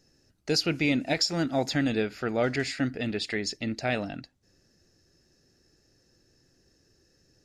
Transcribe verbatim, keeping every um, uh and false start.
This would be an excellent alternative for larger shrimp industries in Thailand.